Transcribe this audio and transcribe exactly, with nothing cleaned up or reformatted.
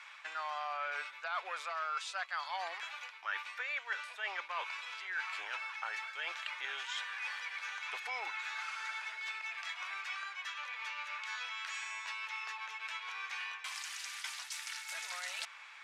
And, uh, that was our second home. My favorite thing about deer camp, I think, is the food. Good morning.